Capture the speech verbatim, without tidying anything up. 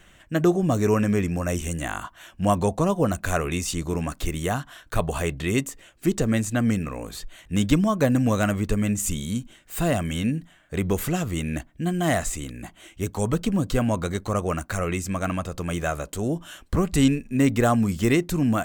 na ndũgũmagĩrwo nĩ mĩrimũ na ihenya. Mwanga ũkoragwo na calories igũrũ makĩria, carbohydrates, vitamins na minerals. Ningĩ mwanga nĩ mwega na vitamin C, thiamine, riboflavin na niacin. Gĩkombe kĩmwe kĩa mwanga gĩkoragwo na calories magana matatũ ma ithathatũ, protein nĩ gramu igĩrĩ turuma